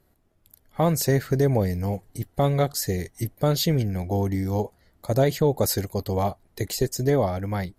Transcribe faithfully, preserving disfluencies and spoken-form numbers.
反政府デモへの一般学生、一般市民の合流を過大評価することは適切ではあるまい。